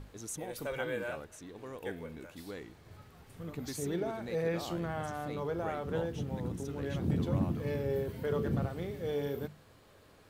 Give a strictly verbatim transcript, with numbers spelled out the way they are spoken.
is a small companion galaxy of our own Milky Way. Bueno, Sibila es una novela breve, como tú muy bien has dicho, eh, pero que para mí... Eh,